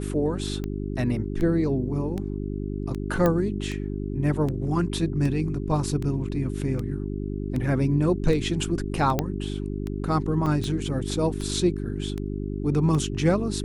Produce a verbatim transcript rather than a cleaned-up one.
force, an imperial will, a courage, never once admitting the possibility of failure, and having no patience with cowards, compromisers, or self-seekers, with the most jealous